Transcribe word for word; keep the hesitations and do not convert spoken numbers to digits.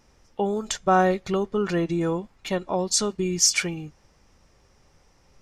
Owned by Global Radio, can also be streamed.